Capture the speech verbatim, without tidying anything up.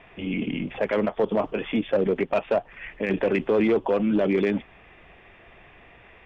y sacar una foto más precisa de lo que pasa en el territorio con la violencia